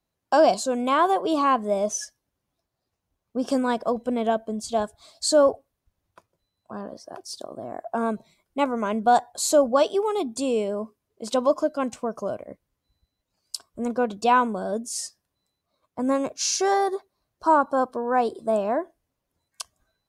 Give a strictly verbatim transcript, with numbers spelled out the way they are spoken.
Okay, so now that we have this, we can like open it up and stuff. So why is that still there? Um, never mind. But so what you want to do is double click on TwerkLoader and then go to downloads, and then it should pop up right there.